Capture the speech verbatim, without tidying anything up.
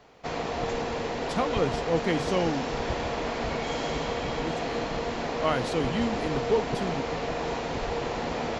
Tell us, okay, so, all right, so you, in the book too,